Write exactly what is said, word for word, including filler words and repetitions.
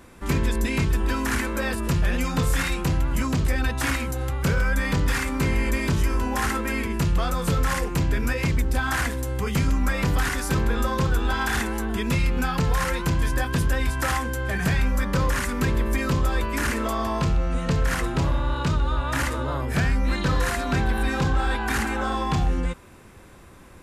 You just need to do your best, and you will see you can achieve anything it is you wanna be. But also know there may be times where you may find yourself below the line. You need not worry, just have to stay strong and hang with those who make you feel like you belong.